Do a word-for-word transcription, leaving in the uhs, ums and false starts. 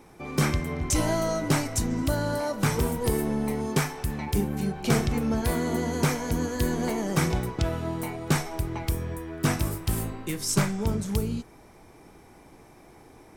Tell me tomorrow if you can't be mine. If someone's waiting.